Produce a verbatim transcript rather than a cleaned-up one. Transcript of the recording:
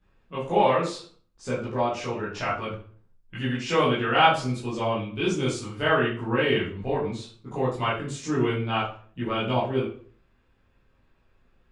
"Of course," said the broad-shouldered chaplain, "if you could show that your absence was on business of very grave importance, the courts might construe in that you had not really—"